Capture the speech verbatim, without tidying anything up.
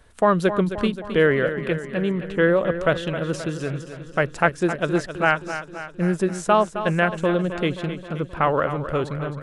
forms a complete barrier against any material oppression of the citizens by taxes of this class, and is itself a natural limitation of the power of imposing them.